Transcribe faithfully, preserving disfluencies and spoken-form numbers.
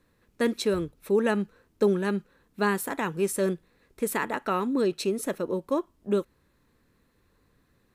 Tân Trường, Phú Lâm, Tùng Lâm và xã đảo Nghi Sơn, thị xã đã có mười chín sản phẩm ô cốp được